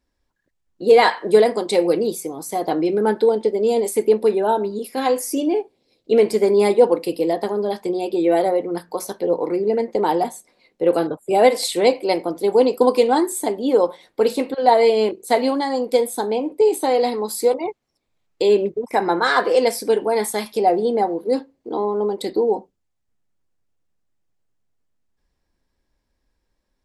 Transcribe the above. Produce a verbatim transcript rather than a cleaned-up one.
Y era, yo la encontré buenísima, o sea, también me mantuvo entretenida. En ese tiempo llevaba a mis hijas al cine y me entretenía yo, porque qué lata cuando las tenía que llevar a ver unas cosas, pero horriblemente malas. Pero cuando fui a ver Shrek la encontré buena y como que no han salido. Por ejemplo, la de, salió una de Intensamente, esa de las emociones. Eh, mi hija, mamá, vela, es súper buena, sabes que la vi y me aburrió, no, no me entretuvo.